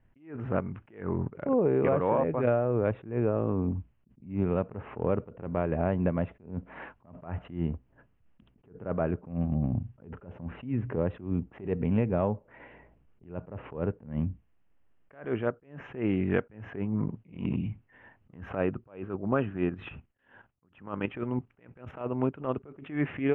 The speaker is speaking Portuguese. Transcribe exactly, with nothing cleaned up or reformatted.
sabe? Porque eu, Pô, eu Europa... acho legal, eu acho legal ir lá pra fora pra trabalhar, ainda mais com a parte que eu trabalho com educação física, eu acho que seria bem legal ir lá pra fora também. Cara, eu já pensei, já pensei em, em, em sair do país algumas vezes. Ultimamente eu não tenho pensado muito não, depois que eu tive filho